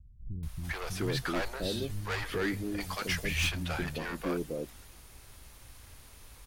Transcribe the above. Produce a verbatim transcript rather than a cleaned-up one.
Pila through his kindness, bravery, and contribution to Hyderabad.